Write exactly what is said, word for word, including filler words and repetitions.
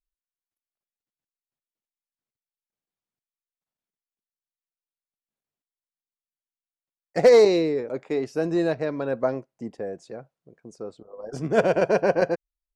Hey, okay, ich sende dir nachher meine Bankdetails, ja? Dann kannst du das überweisen.